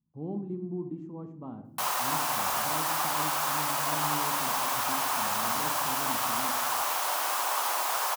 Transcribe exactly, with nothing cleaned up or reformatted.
home लिंबू dishwash bar